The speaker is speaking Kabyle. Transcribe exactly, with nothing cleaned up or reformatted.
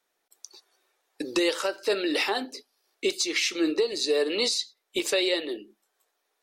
Ddayxa d tamelḥant i tt-ikecmen d anzaren-is ifayyanen.